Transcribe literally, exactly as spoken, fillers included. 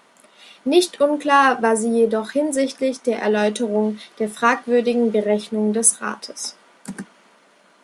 Nicht unklar war sie jedoch hinsichtlich der Erläuterung der fragwürdigen Berechnungen des Rates.